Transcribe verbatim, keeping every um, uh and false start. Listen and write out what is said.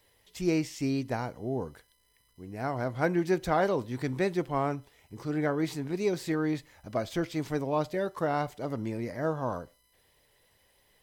T A C dot org. We now have hundreds of titles you can binge upon, including our recent video series about searching for the lost aircraft of Amelia Earhart.